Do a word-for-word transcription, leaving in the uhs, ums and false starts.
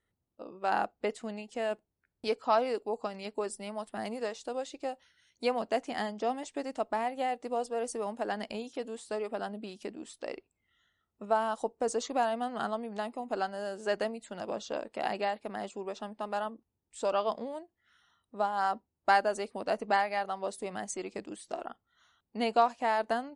و بتونی که یه کاری بکنی، یه گزینه مطمئنی داشته باشی که یه مدتی انجامش بدی تا برگردی باز برسی به اون پلن A که دوست داری و پلن B که دوست داری. و خب پزشکی برای من الان میبینم که اون پلن زده میتونه باشه که اگر که مجبور بشم میتونم برم سراغ اون و بعد از یک مدتی برگردم باز توی مسیری که دوست دارم. نگاه کردن